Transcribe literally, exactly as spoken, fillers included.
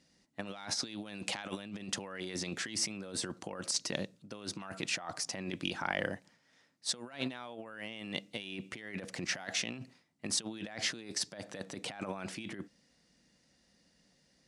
And lastly, when cattle inventory is increasing, those reports to those market shocks tend to be higher. So right now we're in a period of contraction, and so we'd actually expect that the cattle on feed report